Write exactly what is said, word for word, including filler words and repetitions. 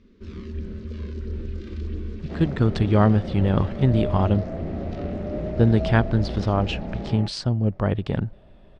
We could go to Yarmouth, you know, in the autumn. Then the captain's visage became somewhat bright again.